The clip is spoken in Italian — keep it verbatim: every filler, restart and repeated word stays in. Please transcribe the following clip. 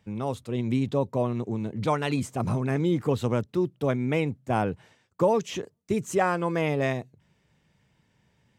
Il nostro invito con un giornalista, ma un amico soprattutto, e mental coach, Tiziano Mele.